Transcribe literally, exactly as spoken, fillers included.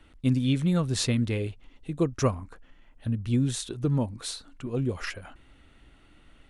In the evening of the same day he got drunk and abused the monks to Alyosha.